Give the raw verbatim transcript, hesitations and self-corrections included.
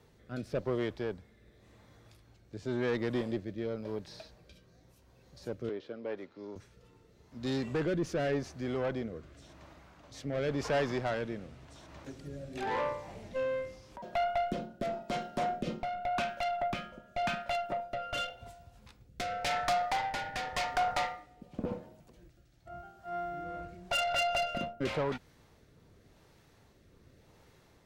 and separated. This is where you get the individual notes, separation by the groove. The bigger the size, the lower the note. Smaller the size, the higher the note. Without